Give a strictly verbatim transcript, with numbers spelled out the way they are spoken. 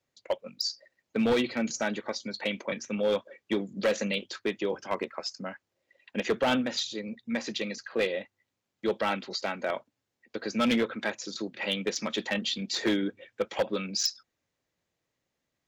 problems. The more you can understand your customers' pain points, the more you'll resonate with your target customer. And if your brand messaging messaging is clear, your brand will stand out, because none of your competitors will be paying this much attention to the problems